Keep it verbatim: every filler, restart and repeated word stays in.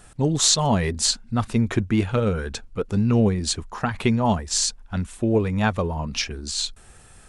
On all sides nothing could be heard but the noise of cracking ice and falling avalanches.